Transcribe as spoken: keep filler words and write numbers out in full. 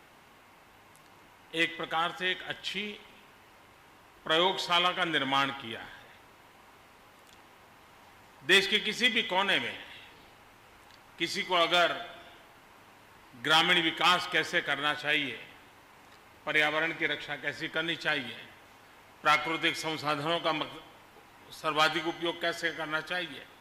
एक प्रकार से एक अच्छी प्रयोगशाला का निर्माण किया है। देश के किसी भी कोने में किसी को अगर ग्रामीण विकास कैसे करना चाहिए, पर्यावरण की रक्षा कैसे करनी चाहिए, प्राकृतिक संसाधनों का सर्वाधिक उपयोग कैसे करना चाहिए,